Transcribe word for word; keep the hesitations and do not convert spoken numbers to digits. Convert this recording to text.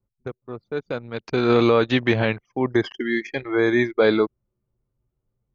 The process and methodology behind food distribution varies by location.